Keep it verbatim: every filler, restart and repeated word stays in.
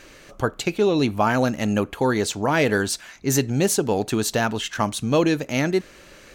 particularly violent and notorious rioters is admissible to establish Trump's motive and it